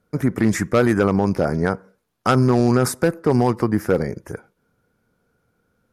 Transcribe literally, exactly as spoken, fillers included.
I canti principali della montagna hanno un aspetto molto differente.